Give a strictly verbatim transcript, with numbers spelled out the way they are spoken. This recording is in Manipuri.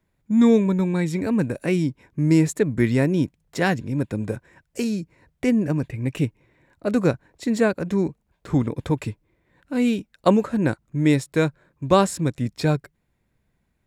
ꯅꯣꯡꯃ ꯅꯣꯡꯃꯥꯏꯖꯤꯡ ꯑꯃꯗ ꯑꯩ ꯃꯦꯁꯇ ꯕꯤꯔꯤꯌꯥꯅꯤ ꯆꯥꯔꯤꯉꯩ ꯃꯇꯝꯗ ꯑꯩ ꯇꯤꯟ ꯑꯃ ꯊꯦꯡꯅꯈꯤ ꯑꯗꯨꯒ ꯆꯤꯟꯖꯥꯛ ꯑꯗꯨ ꯊꯨꯅ ꯑꯣꯊꯣꯛꯈꯤ꯫ ꯑꯩ ꯑꯃꯨꯛ ꯍꯟꯅ ꯃꯦꯁꯇ ꯕꯥꯁꯃꯇꯤ ꯆꯥꯛ